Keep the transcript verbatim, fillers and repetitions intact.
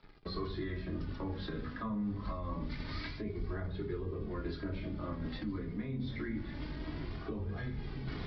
Association folks have come, um, thinking perhaps there'd be a little bit more discussion on the two-way Main Street. So I,